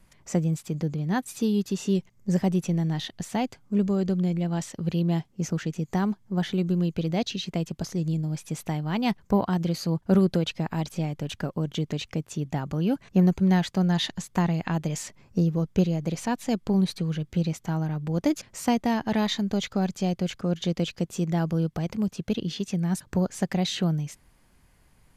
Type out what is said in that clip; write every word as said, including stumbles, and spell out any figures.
с одиннадцати до двенадцати ю ти си. Заходите на наш сайт в любое удобное для вас время и слушайте там ваши любимые передачи, читайте последние новости с Тайваня по адресу ru точка эр ти ай точка о джи точка ти дабл ю. Я напоминаю, что наш старый адрес и его переадресация полностью уже перестала работать с сайта russian точка эр ти ай точка о джи точка ти дабл ю, поэтому теперь ищите нас по сокращенной.